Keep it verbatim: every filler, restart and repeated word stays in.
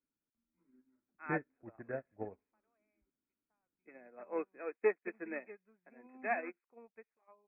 This, у тебя голос. You know, like, oh, oh, this, this, and this. And then today,